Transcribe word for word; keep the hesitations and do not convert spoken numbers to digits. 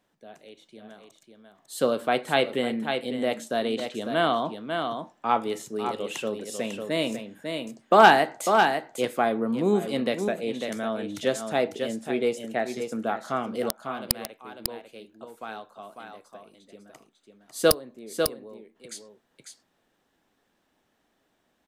So if I type in index.html, obviously it'll show the same thing. But but if I remove index.html and just type in three days to catch system dot com, it'll automatically locate a file called index.html. So in theory, it will